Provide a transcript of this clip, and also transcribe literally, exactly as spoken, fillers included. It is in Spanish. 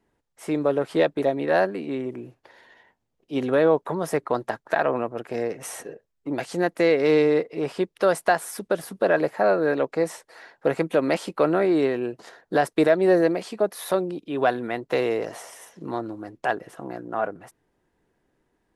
simbología piramidal y, y luego cómo se contactaron, ¿no? Porque es- imagínate, eh, Egipto está súper, súper alejado de lo que es, por ejemplo, México, ¿no? Y el- las pirámides de México son i- igualmente es, monumentales, son enormes.